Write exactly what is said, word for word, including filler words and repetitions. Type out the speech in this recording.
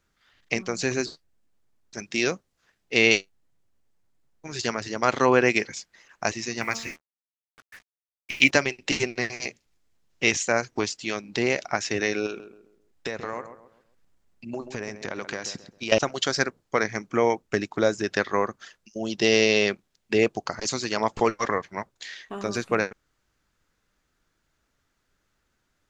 Entonces, es sentido. Eh, ¿Cómo se llama? Se llama Robert Eggers. Así se llama. Así. Y también tiene esta cuestión de hacer el terror muy diferente a lo que hace. Y gusta mucho hacer, por ejemplo, películas de terror muy de, de época. Eso se llama folk horror, ¿no? Ah, Entonces, ok. por ejemplo,